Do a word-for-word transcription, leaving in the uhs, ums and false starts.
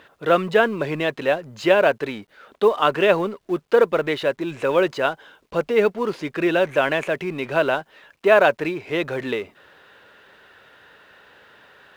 रमजान महिन्यातल्या ज्या रात्री तो आग्र्याहून उत्तर प्रदेशातील जवळच्या फतेहपूर सिक्रीला जाण्यासाठी निघाला त्या रात्री हे घडले.